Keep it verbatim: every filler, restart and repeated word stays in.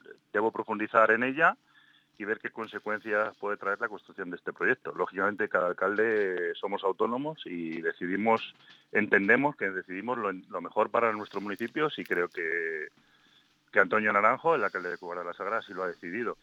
debo profundizar en ella y ver qué consecuencias puede traer la construcción de este proyecto. Lógicamente, cada alcalde somos autónomos y decidimos, entendemos que decidimos lo, lo mejor para nuestros municipios, y creo que, que Antonio Naranjo, el alcalde de Cubara de la Sagrada, sí lo ha decidido.